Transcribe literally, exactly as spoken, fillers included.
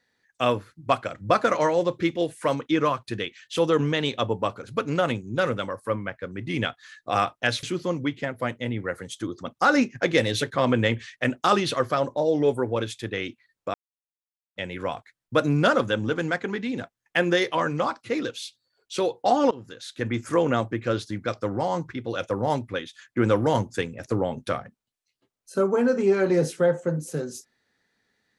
of Bakr. Bakr are all the people from Iraq today. So there are many Abu Bakrs, but none, none of them are from Mecca, Medina. Uh, as Uthman, we can't find any reference to Uthman. Ali, again, is a common name, and Alis are found all over what is today and Iraq. But none of them live in Mecca and Medina, and they are not caliphs. So all of this can be thrown out because you've got the wrong people at the wrong place doing the wrong thing at the wrong time. So when are the earliest references